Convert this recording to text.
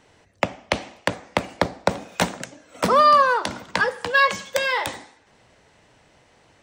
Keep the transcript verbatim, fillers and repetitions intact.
Oh, I smashed it!